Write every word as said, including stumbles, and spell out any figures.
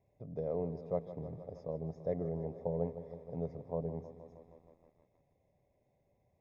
of their own destruction, and I saw them staggering and falling in this appalling